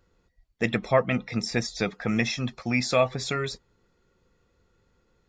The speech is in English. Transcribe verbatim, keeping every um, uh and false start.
The department consists of commissioned police officers